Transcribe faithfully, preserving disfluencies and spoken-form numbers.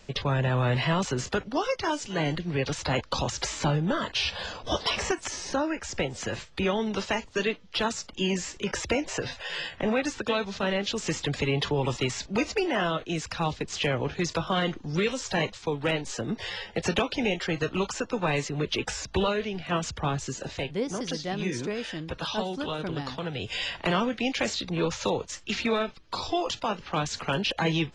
to own our own houses, but why does land and real estate cost so much? What makes it so expensive beyond the fact that it just is expensive? And where does the global financial system fit into all of this? With me now is Carl Fitzgerald, who's behind Real Estate for Ransom. It's a documentary that looks at the ways in which exploding house prices affect this not just you, but the whole global economy. And I would be interested in your thoughts. If you are caught by the price crunch, are you